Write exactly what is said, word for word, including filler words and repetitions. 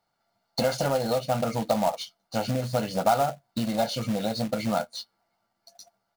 Tres treballadors van resultar morts, tres mil ferits de bala i diversos milers empresonats.